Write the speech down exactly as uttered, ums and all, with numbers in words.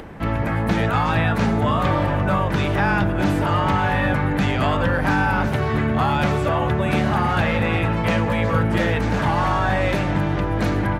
And I am alone, only half the time. The other half, I was only hiding, and we were getting high.